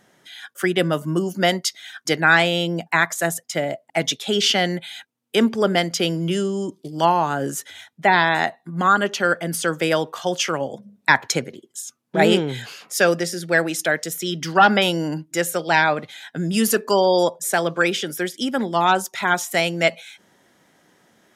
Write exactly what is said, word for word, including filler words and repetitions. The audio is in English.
freedom of movement, denying access to education, implementing new laws that monitor and surveil cultural activities. Right? Mm. So this is where we start to see drumming disallowed, musical celebrations. There's even laws passed saying that